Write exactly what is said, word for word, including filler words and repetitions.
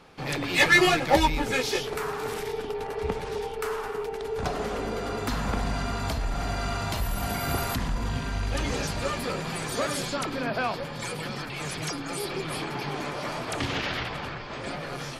Everyone hold position! Where's not gonna help?